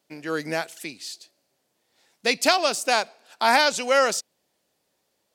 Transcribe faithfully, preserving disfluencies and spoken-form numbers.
during that feast. They tell us that Ahasuerus